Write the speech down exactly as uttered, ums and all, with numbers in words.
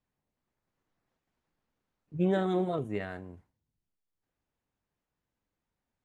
İnanılmaz yani.